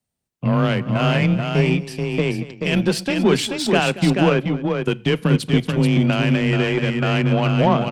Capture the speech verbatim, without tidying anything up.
All right, nine, eight, eight, and distinguish, Scott, if you would, the difference between nine eight eight and nine one one.